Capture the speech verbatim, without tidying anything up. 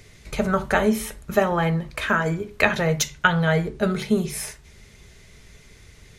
Cefnogaeth, felen, cau, garej, angau, ymhlith.